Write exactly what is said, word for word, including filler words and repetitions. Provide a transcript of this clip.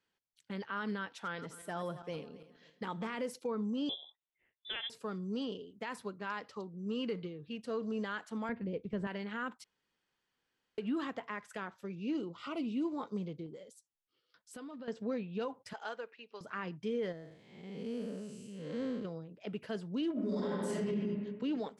and I'm not trying to sell a thing. Now that is for me. That's for me. That's what God told me to do. He told me not to market it because I didn't have to. But you have to ask God for you. How do you want me to do this? Some of us, we're yoked to other people's ideas, and because we want to be, we want